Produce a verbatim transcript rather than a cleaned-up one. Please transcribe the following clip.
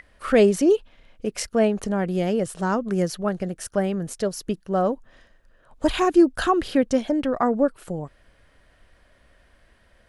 "Crazy?" exclaimed Thénardier, as loudly as one can exclaim and still speak low. "What have you come here to hinder our work for?"